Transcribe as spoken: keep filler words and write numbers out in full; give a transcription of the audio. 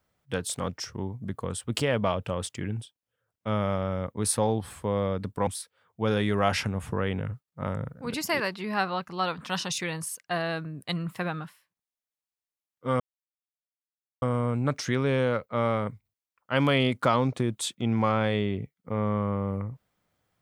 That's not true because we care about our students. Uh, we solve uh, the problems whether you're Russian or foreigner. Uh, Would you say it- that you have like a lot of international students um, in F E B M F? uh, uh, not really. Uh, I may count it in my uh,